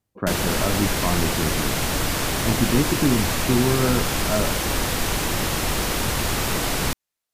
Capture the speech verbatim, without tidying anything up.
pressure of these bonded surgeries, and to basically ensure uh,